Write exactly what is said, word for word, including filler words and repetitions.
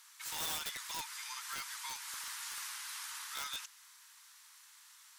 fall out of your boat. You want to grab your boat. Grab it.